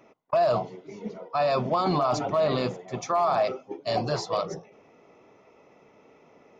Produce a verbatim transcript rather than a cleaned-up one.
Well, I have one last playlist to try, and this one.